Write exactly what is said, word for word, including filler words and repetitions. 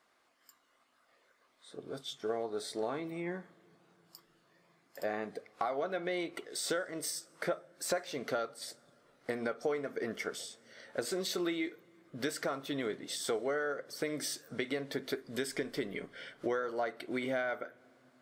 So let's draw this line here. And I want to make certain cut, section cuts in the point of interest. Essentially, discontinuity. So where things begin to t discontinue. Where like we have